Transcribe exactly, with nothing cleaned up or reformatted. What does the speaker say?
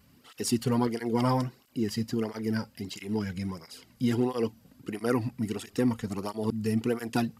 ese es una máquina en Guanábana y existe una máquina en Chirimoya aquí en Matanzas. Y es uno de los primeros microsistemas que tratamos de implementar